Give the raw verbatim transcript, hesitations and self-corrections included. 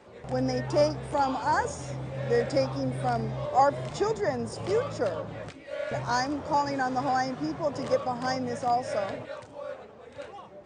When they take from us, they're taking from our children's future. I'm calling on the Hawaiian people to get behind this also.